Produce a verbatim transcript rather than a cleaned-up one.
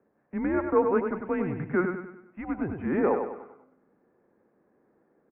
He may have felt like complaining because he was in jail.